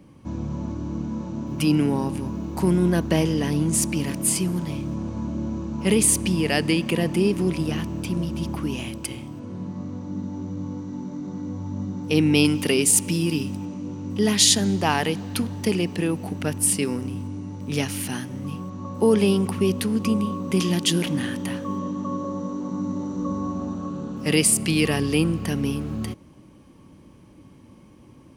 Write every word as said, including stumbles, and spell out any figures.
Di nuovo, con una bella ispirazione, respira dei gradevoli attimi di quiete. E mentre espiri, lascia andare tutte le preoccupazioni, gli affanni o le inquietudini della giornata. Respira lentamente